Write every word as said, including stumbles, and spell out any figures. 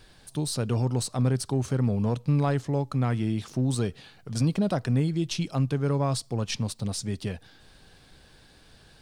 se dohodlo s americkou firmou NortonLifeLock na jejich fúzi. Vznikne tak největší antivirová společnost na světě.